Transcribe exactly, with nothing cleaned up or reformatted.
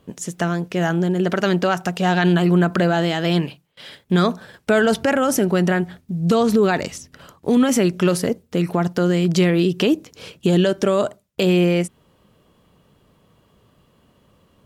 se estaban quedando en el departamento hasta que hagan alguna prueba de A D N, ¿no? Pero los perros encuentran dos lugares. Uno es el closet del cuarto de Jerry y Kate y el otro es